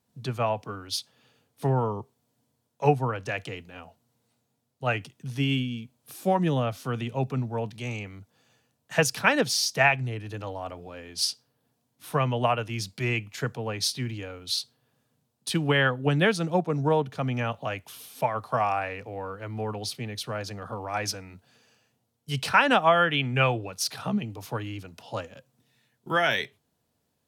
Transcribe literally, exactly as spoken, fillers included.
developers for over a decade now. Like, the formula for the open world game has kind of stagnated in a lot of ways from a lot of these big triple A studios, to where when there's an open world coming out like Far Cry or Immortals Phoenix Rising or Horizon, you kind of already know what's coming before you even play it. Right.